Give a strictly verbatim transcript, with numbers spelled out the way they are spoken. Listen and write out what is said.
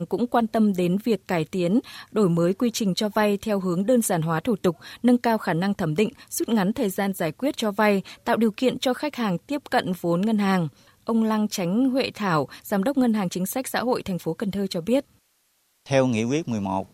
cũng quan tâm đến việc cải tiến, đổi mới quy trình cho vay theo hướng đơn giản hóa thủ tục, nâng cao khả năng thẩm định, rút ngắn thời gian giải quyết cho vay, tạo điều kiện cho khách hàng tiếp cận vốn ngân hàng. Ông Lăng Chánh Huệ Thảo, Giám đốc Ngân hàng Chính sách Xã hội thành phố Cần Thơ cho biết. Theo nghị quyết mười một